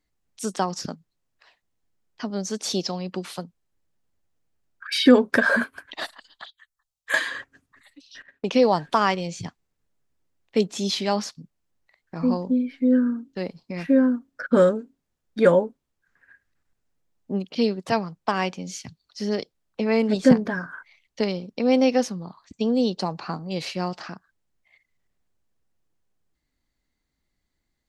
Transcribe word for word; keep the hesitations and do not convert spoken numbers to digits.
制造成，它们是其中一部分。修改。你可以往大一点想，飞机需要什么？然后飞机需要对需要壳油。你可以再往大一点想，就是因为你想更大。对，因为那个什么行李转盘也需要它。